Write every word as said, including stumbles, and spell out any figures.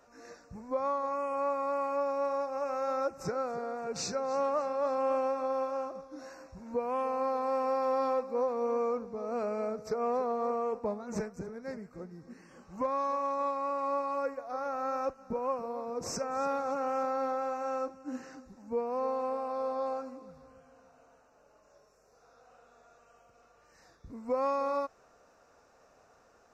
واتشا و غربتا. با من زمزمه نمی کنی. وای عباسم وای وای